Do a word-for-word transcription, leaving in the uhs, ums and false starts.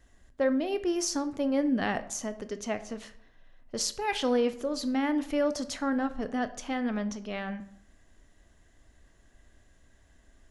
There may be something in that, said the detective, especially if those men fail to turn up at that tenement again.